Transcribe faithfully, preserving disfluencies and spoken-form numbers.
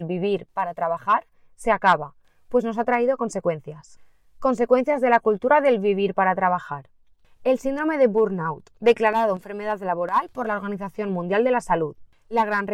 vivir para trabajar se acaba, pues nos ha traído consecuencias. Consecuencias de la cultura del vivir para trabajar. El síndrome de burnout, declarado enfermedad laboral por la Organización Mundial de la Salud. La gran